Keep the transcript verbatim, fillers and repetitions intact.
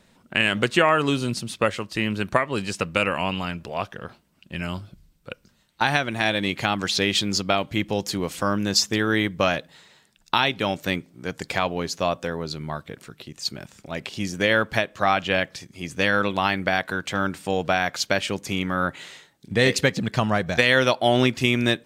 And but you are losing some special teams and probably just a better online blocker, you know. But I haven't had any conversations about people to affirm this theory, but I don't think that the Cowboys thought there was a market for Keith Smith. Like, he's their pet project. He's their linebacker turned fullback, special teamer. They expect him to come right back. They're the only team that